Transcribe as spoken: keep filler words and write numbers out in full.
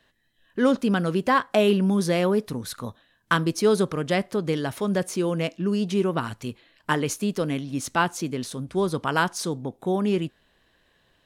L'ultima novità è il Museo Etrusco, ambizioso progetto della Fondazione Luigi Rovati, allestito negli spazi del sontuoso Palazzo Bocconi